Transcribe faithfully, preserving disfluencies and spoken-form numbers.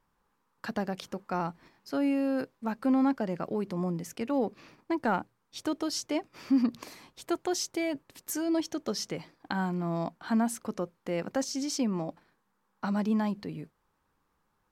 肩書きとかそういう枠の中でが多いと思うんですけど、なんか人として人として普通の人としてあの話すことって私自身もあまりないという